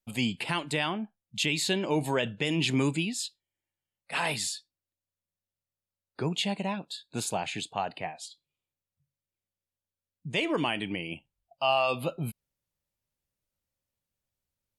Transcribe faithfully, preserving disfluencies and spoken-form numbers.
the Countdown, Jason over at Binge Movies. Guys, go check it out, the Slashers Podcast. They reminded me of